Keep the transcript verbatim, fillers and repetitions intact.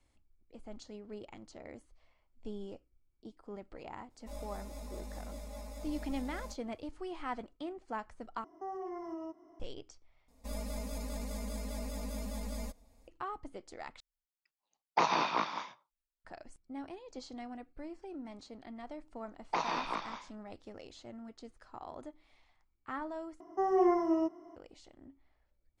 essentially re-enters the equilibria to form glucose. So you can imagine that if we have an influx of state, the opposite direction. Now, in addition, I want to briefly mention another form of fast-acting regulation, which is called allosteric regulation.